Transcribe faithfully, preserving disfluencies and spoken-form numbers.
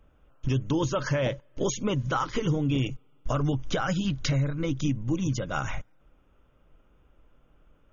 जो दोज़ख है उसमें दाखिल होंगे और वो क्या ही ठहरने की बुरी जगह है।